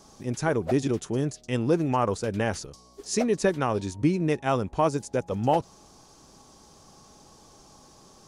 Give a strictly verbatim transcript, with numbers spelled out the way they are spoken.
entitled Digital Twins and Living Models at NASA. Senior technologist B. Nit Allen posits that the multi